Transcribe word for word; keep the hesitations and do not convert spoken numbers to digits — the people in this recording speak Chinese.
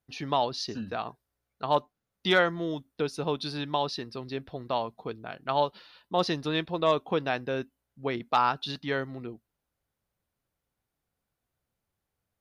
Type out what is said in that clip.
去冒险这样，然后第二幕的时候就是冒险中间碰到的困难，然后冒险中间碰到的困难的尾巴就是第二幕的